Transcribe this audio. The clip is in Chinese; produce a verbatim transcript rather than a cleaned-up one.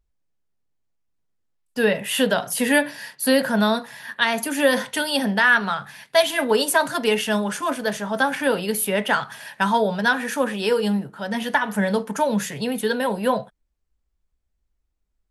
对，是的，其实所以可能，哎，就是争议很大嘛。但是我印象特别深，我硕士的时候，当时有一个学长，然后我们当时硕士也有英语课，但是大部分人都不重视，因为觉得没有用。